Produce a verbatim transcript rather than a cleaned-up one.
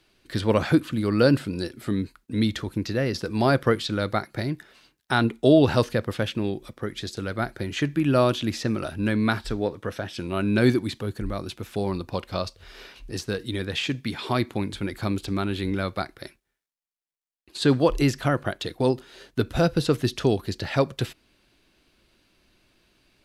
Because what I hopefully you'll learn from the, from me talking today is that my approach to low back pain and all healthcare professional approaches to low back pain should be largely similar, no matter what the profession. And I know that we've spoken about this before on the podcast, is that, you know, there should be high points when it comes to managing lower back pain. So what is chiropractic? Well, the purpose of this talk is to help define